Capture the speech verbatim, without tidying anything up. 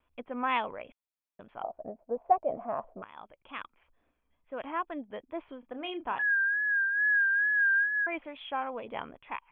it's a mile race themselves, and it's the second half mile that counts. So it happened that this was the main thought. Racers shot away down the track.